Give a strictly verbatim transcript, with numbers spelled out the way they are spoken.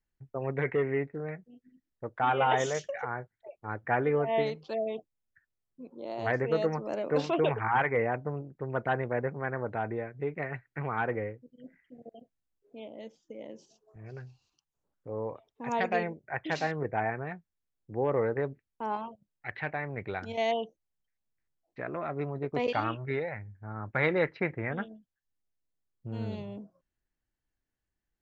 समुद्र के बीच में, तो काला यस। आइलैंड, आँख, आँख काली होती है। Right right. भाई यस देखो तुम यस, तुम तुम बराबर। हार गए यार, तुम तुम बता नहीं पाए, देखो मैंने बता दिया, ठीक है तुम हार गए। Yes yes. है ना। तो अच्छा हार गई। टाइम, अच्छा टाइम बिताया ना, बोर हो रहे थे, हाँ। अच्छा टाइम निकला। यस। चलो अभी मुझे कुछ पहली। काम भी है। हाँ पहले अच्छी थी, है ना। हम्म हम्म। हम्म।